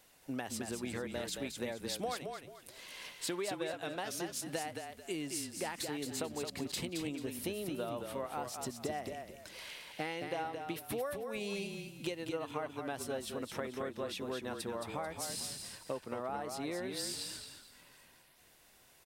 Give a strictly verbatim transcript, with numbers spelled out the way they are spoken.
message that we heard last week there this morning. So we have a, a message that is actually in some ways continuing the theme, though, for us today. And uh, before we get into the heart of the message, I just want to pray, Lord, bless your word now to our hearts. Open our eyes, ears.